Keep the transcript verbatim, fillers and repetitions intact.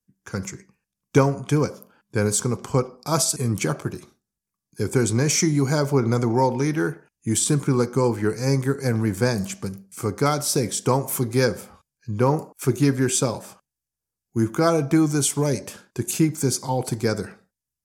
country. Don't do it. Then it's going to put us in jeopardy. If there's an issue you have with another world leader, you simply let go of your anger and revenge. But for God's sakes, don't forgive. And don't forgive yourself. We've got to do this right to keep this all together.